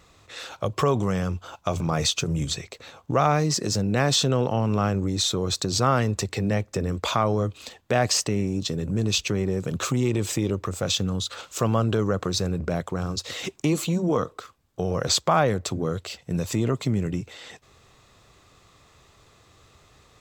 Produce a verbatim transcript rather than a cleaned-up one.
a program of Maestro Music. Rise is a national online resource designed to connect and empower backstage and administrative and creative theater professionals from underrepresented backgrounds. If you work or aspire to work in the theater community,